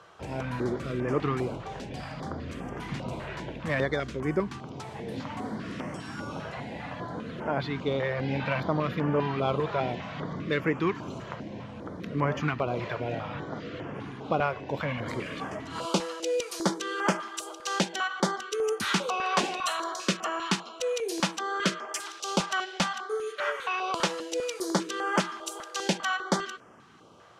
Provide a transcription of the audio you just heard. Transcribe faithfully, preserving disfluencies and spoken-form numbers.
al del otro día. Mira, ya queda poquito. Así que mientras estamos haciendo la ruta del Free Tour, hemos hecho una paradita para, para coger energías.